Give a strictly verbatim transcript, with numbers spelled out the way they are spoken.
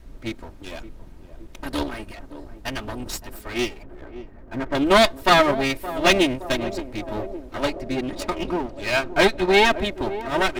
people. Yeah. I don't like it. In amongst the fray. And if I'm not far away flinging things at people, I like to be in the jungle. Yeah. Out the way of people. I like